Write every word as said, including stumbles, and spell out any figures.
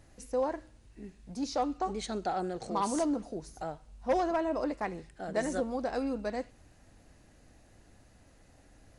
الصور دي شنطه دي شنطه اه من الخوص، معموله من الخوص. اه هو ده بقى اللي انا بقول لك عليه. آه ده نازل موضه قوي والبنات